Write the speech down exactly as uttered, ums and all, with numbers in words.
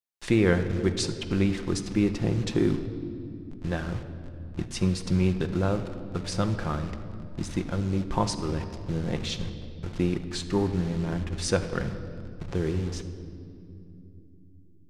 fear which such belief was to be attained to. Now, it seems to me that love of some kind is the only possible explanation of the extraordinary amount of suffering that there is.